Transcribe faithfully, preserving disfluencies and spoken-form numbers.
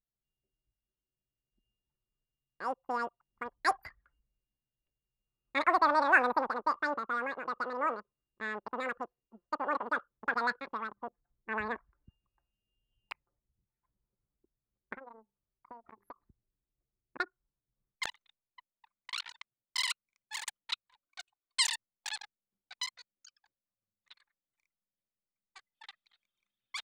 I feel point eight. Um, obviously I made it long and the figures get a bit fainter, so I might not get many more in this. Um, because now my teeth, different more difficult to get. It's like they're less accurate, like the teeth are lining up. one hundred two point six.